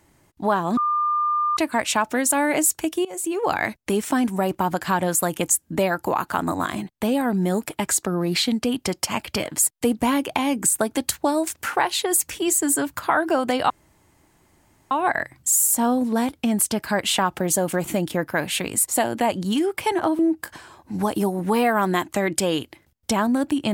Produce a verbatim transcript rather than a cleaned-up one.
Well, Instacart shoppers are as picky as you are. They find ripe avocados like it's their guac on the line. They are milk expiration date detectives. They bag eggs like the twelve precious pieces of cargo they are. So let Instacart shoppers overthink your groceries so that you can own what you'll wear on that third date. Download the